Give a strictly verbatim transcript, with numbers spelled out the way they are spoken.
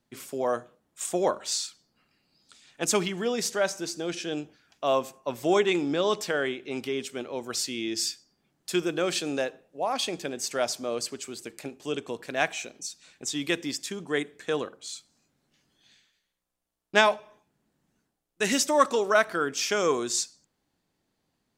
for force. And so he really stressed this notion of avoiding military engagement overseas to the notion that Washington had stressed most, which was the con- political connections. And so you get these two great pillars. Now, the historical record shows